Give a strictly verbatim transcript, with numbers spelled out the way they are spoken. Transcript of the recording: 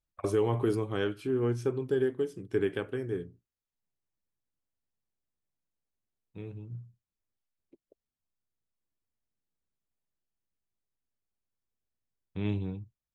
Fazer uma coisa no Revit hoje você não teria conhecimento, teria que aprender. Uhum. Uhum.